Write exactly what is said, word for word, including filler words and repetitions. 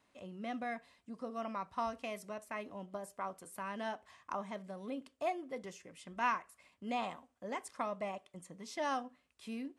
a member, you could go to my podcast website on Buzzsprout to sign up. I'll have the link in the description box. Now, let's crawl back into the show. Cue